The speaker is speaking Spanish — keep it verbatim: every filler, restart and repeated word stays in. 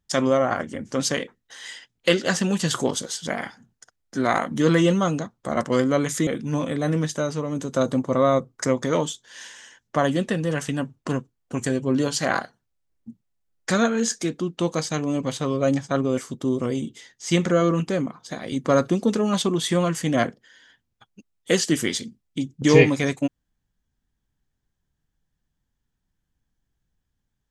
saludar a alguien. Entonces, él hace muchas cosas. O sea, la, yo leí el manga para poder darle fin. No, el anime está solamente hasta la temporada, creo que dos, para yo entender al final, pero, porque de por Dios, o sea, cada vez que tú tocas algo en el pasado, dañas algo del futuro y siempre va a haber un tema. O sea, y para tú encontrar una solución al final es difícil. Y yo me Sí, quedé con